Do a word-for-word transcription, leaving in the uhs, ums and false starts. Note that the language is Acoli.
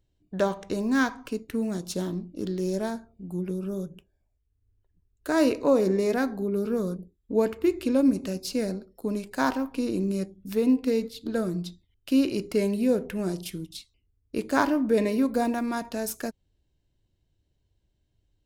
dok ingak ki tung acam i lira Gulu road. Ka i o i lira Gulu road wot pi kilomita acel kun ikato ki inget Vintage Lounge ki iteng yo tung acuc. Ikato bene Uganda Mart Tasca